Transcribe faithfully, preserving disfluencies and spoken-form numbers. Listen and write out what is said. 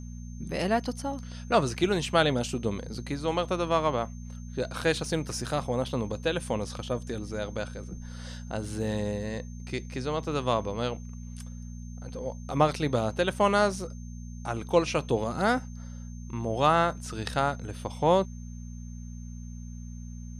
ואלה התוצאות. לא, אבל זה כאילו נשמע לי משהו דומה. זה כי זה אומר את הדבר הבא. אחרי שעשינו את השיחה האחרונה שלנו בטלפון, אז חשבתי על זה הרבה אחרי זה. אז, כי, כי זה אומר את הדבר הבא. אומר, אמרת לי בטלפון אז, על כל שעת הוראה, מורה צריכה לפחות